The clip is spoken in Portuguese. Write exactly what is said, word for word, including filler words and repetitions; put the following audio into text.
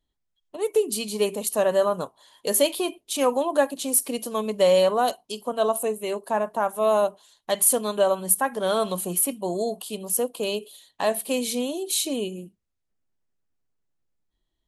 Eu não entendi direito a história dela, não. Eu sei que tinha algum lugar que tinha escrito o nome dela, e quando ela foi ver, o cara tava adicionando ela no Instagram, no Facebook, não sei o quê. Aí eu fiquei, gente.